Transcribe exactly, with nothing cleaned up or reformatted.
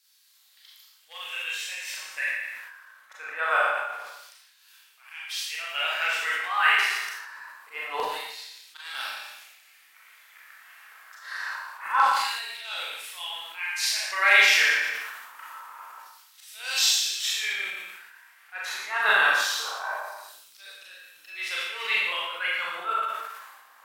One of them has said something to the other. Perhaps the other has replied in like manner. How can they go from that separation first to a togetherness that, that, that is a building block that they can work